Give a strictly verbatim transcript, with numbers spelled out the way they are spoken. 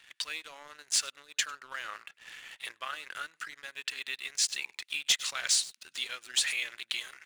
played on and suddenly turned around, and by an unpremeditated instinct, each clasped the other's hand again.